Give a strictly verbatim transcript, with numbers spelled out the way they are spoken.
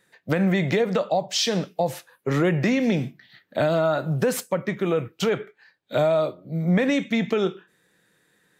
when we gave the option of redeeming uh, this particular trip, uh, many people